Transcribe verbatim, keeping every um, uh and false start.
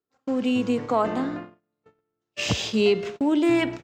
ফুরির কণা সে ভুলে